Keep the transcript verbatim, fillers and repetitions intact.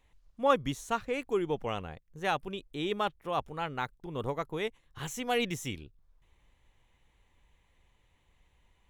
মই বিশ্বাসেই কৰিব পৰা নাই যে আপুনি এইমাত্ৰ আপোনাৰ নাকটো নঢকাকৈয়ে হাঁচি মাৰি দিছিল।